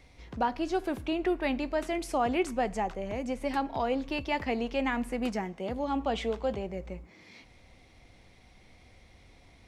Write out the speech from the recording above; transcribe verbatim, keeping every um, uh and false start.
बाकी जो fifteen to twenty percent solids बच जाते हैं, जिसे हम ऑयल केक या खली के नाम से भी जानते हैं, वो हम पशुओं को दे देते हैं।